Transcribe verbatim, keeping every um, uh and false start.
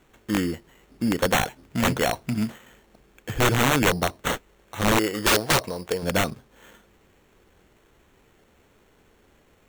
i, i det där, mm. tänker jag. Mm. Hur har ni jobbat? Har ni jobbat någonting med den?